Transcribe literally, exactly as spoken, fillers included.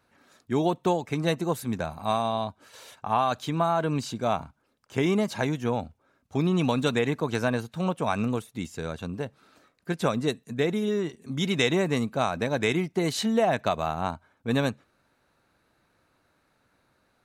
요것도 굉장히 뜨겁습니다. 아, 아, 김아름 씨가 개인의 자유죠. 본인이 먼저 내릴 거 계산해서 통로 쪽 앉는 걸 수도 있어요 하셨는데 그렇죠. 이제 내릴, 미리 내려야 되니까 내가 내릴 때 실례할까봐. 왜냐면